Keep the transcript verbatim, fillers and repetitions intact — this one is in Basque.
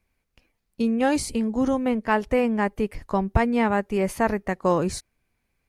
Inoiz ingurumen kalteengatik konpainia bati ezarritako istripurik ez da gertatu.